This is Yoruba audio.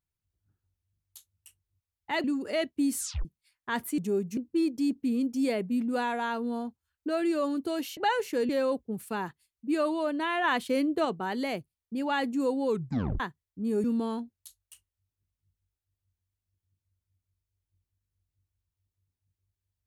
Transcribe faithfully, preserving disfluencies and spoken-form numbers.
Ẹgbẹ́ A P C àti ìjòjú P D P ń di ẹ̀bi lu ara wọn lórí ohun tó ṣẹgbẹ́ òṣèlú ṣe okùnfà bí owó náírà ṣe ń dọ̀bálẹ̀ níwájú owó dọ́là ní ojúmọ́.